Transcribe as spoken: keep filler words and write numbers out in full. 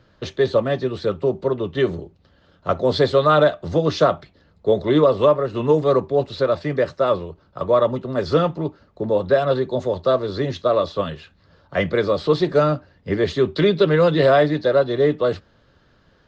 especialmente no setor produtivo. A concessionária Volchap concluiu as obras do novo aeroporto Serafim Bertazzo, agora muito mais amplo, com modernas e confortáveis instalações. A empresa Socicam investiu trinta milhões de reais e terá direito a